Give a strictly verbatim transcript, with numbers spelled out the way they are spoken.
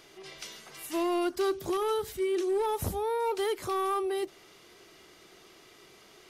Photo de profil ou en fond d'écran, mais